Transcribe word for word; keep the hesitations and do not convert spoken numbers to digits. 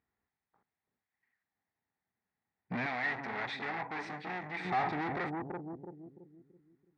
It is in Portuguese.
Não, é, então, acho que é uma coisa assim que de fato veio para